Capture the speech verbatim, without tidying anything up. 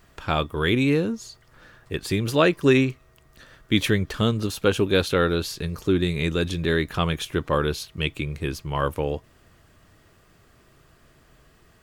how great he is? It seems likely. Featuring tons of special guest artists, including a legendary comic strip artist making his Marvel